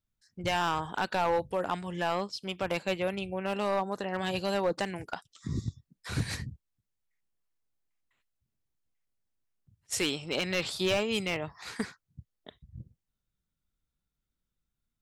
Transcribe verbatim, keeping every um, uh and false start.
Ya acabó por ambos lados. Mi pareja y yo, ninguno de los dos vamos a tener más hijos de vuelta nunca. Sí, energía y dinero.